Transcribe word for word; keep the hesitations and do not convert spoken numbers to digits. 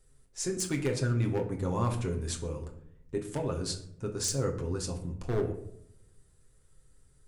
Since we get only what we go after in this world, it follows that the cerebral is often poor.